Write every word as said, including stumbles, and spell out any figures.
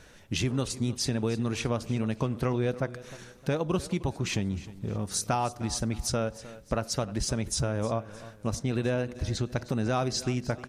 živnostníci, nebo jednoduše vás nikdo nekontroluje, tak to je obrovský pokušení. Jo? Vstát, kdy se mi chce, pracovat, kdy se mi chce. Jo? A vlastně lidé, kteří jsou takto nezávislí, tak